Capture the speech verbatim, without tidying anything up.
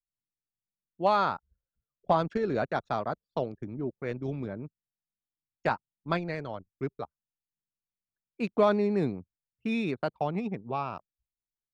ว่าความช่วยเหลือจากสหรัฐส่งถึงยูเครนดูเหมือนจะไม่แน่นอนหรือเปล่าอีกกรณีหนึ่งที่สะท้อนให้เห็นว่า